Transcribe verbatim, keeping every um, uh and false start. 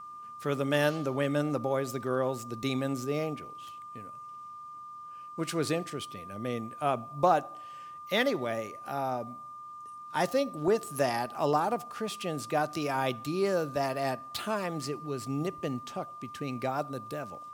For the men, the women, the boys, the girls, the demons, the angels, you know, which was interesting. I mean, uh, but anyway, um, I think with that, a lot of Christians got the idea that at times it was nip and tuck between God and the devil.